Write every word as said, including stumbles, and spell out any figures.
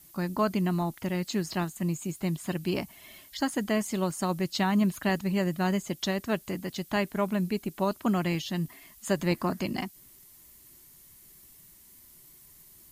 koje godinama opterećuju zdravstveni sistem Srbije. Šta se desilo sa obećanjem s kraja dve hiljade dvadeset četvrte da će taj problem biti potpuno rešen za dve godine?